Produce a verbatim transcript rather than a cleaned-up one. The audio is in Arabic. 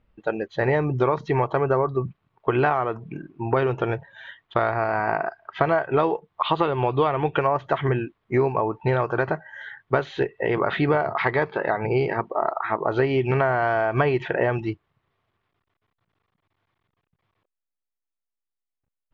الإنترنت. ثانيا دراستي معتمدة برضو كلها على الموبايل والإنترنت. ف... فأنا لو حصل الموضوع أنا ممكن أه أستحمل يوم أو اتنين أو تلاتة، بس يبقى في بقى حاجات يعني إيه، هبقى هبقى زي إن أنا ميت في الأيام دي.